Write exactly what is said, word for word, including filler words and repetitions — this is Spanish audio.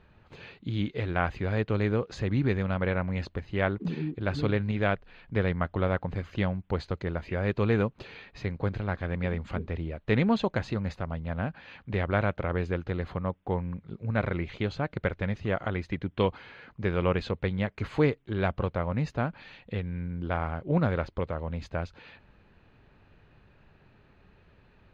Y en la ciudad de Toledo se vive de una manera muy especial la solemnidad de la Inmaculada Concepción, puesto que en la ciudad de Toledo se encuentra la Academia de Infantería. Tenemos ocasión esta mañana de hablar a través del teléfono con una religiosa que pertenece al Instituto de Dolores Opeña, que fue la protagonista, en la una de las protagonistas